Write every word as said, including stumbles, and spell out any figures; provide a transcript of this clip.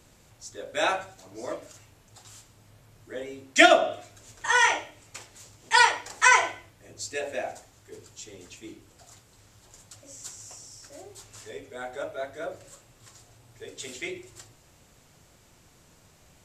Step back, one more. Ready, go! Aye! Aye! Aye! And step back. Good, change feet. Okay, back up, back up. Okay, change feet.